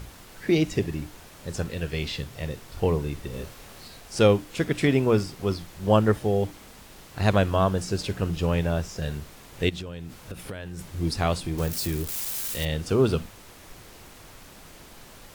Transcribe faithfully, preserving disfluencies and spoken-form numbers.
creativity and some innovation, and it totally did. So trick-or-treating was, was wonderful. I had my mom and sister come join us, and they joined the friends whose house we went to, and so it was a